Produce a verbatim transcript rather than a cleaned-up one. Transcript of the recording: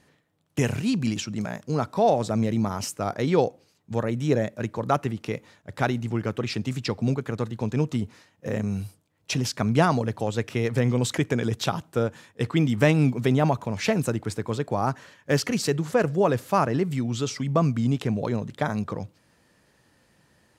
terribili su di me. Una cosa mi è rimasta, e io vorrei dire, ricordatevi che, eh, cari divulgatori scientifici o comunque creatori di contenuti, ehm, ce le scambiamo le cose che vengono scritte nelle chat e quindi ven- veniamo a conoscenza di queste cose qua. Eh, scrisse: Dufer vuole fare le views sui bambini che muoiono di cancro.